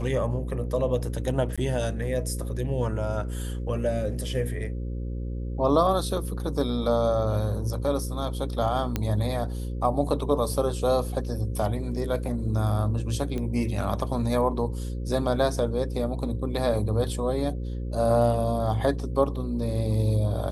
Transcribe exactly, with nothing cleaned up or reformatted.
طريقة ممكن الطلبة تتجنب فيها إن هي تستخدمه، ولا ولا أنت شايف إيه؟ والله أنا شايف فكرة ال- الذكاء الاصطناعي بشكل عام، يعني هي أو ممكن تكون أثرت شوية في حتة التعليم دي، لكن آه، مش بشكل كبير. يعني أعتقد إن هي برضه زي ما لها سلبيات هي ممكن يكون لها إيجابيات شوية. آه، حتة برضه إن